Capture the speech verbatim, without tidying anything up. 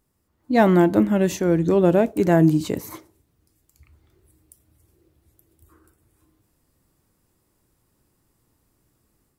yanlardan haroşa örgü olarak ilerleyeceğiz.